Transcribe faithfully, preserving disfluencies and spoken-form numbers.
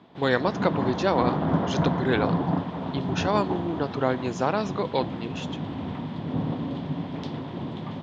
Moja matka powiedziała, że to brylant i musiałam mu naturalnie zaraz go odnieść.